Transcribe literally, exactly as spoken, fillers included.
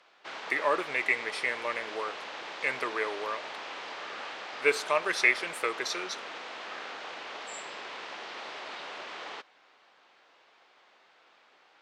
The art of making machine learning work in the real world. This conversation focuses